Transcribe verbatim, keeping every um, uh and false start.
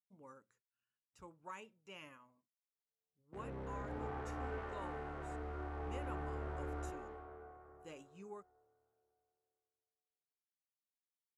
homework to write down what are the two goals, minimum of two, that you are